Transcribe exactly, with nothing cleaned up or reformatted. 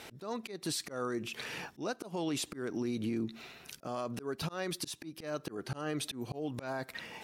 Don't get discouraged. Let the Holy Spirit lead you. Uh, there were times to speak out. There were times to hold back.